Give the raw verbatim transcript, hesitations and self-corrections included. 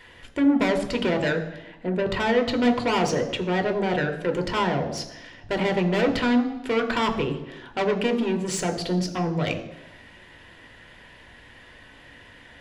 them both together, and retired to my closet to write a letter for the tiles. But having no time for a copy, I will give you the substance only.